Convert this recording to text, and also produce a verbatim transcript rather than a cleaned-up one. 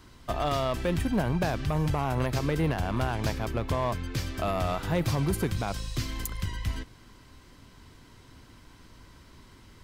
เอ่อเป็นชุดหนังแบบบางๆนะครับไม่ได้หนามากนะครับแล้วก็เอ่อให้ความรู้สึกแบบ